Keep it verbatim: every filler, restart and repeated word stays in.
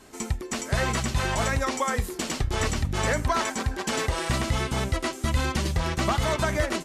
Hey, all the young boys, Impact, back out again.